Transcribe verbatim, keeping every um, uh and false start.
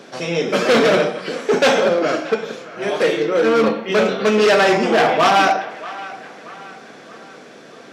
เท่หรือแบบเนี่ยเตะด้วยมันมันมีอะไรที่แบบว่า